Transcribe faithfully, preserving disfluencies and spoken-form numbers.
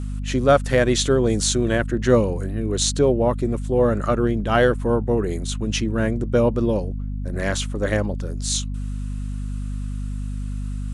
She left Hattie Sterling soon after Joe, and he was still walking the floor and uttering dire forebodings when she rang the bell below and asked for the Hamiltons.